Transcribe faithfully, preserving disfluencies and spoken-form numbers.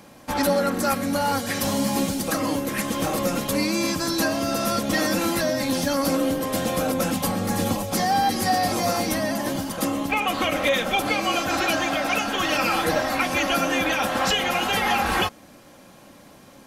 You know what I'm talking about? Be the love generation. Yeah, yeah, yeah, yeah. Vamos, Jorge. Buscamos la tercera cifra con la tuya. Aquí está Valdivia. Sigue Valdivia.